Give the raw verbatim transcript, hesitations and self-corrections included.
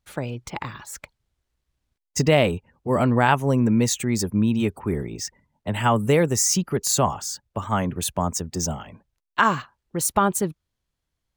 afraid to ask. Today, we're unraveling the mysteries of media queries and how they're the secret sauce behind responsive design. Ah, responsive